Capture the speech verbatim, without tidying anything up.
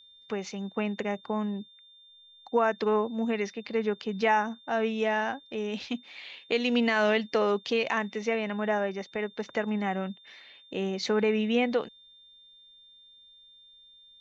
pues se encuentra con cuatro mujeres que creyó que ya había eh, eliminado del todo, que antes se había enamorado de ellas, pero pues terminaron eh, sobreviviendo.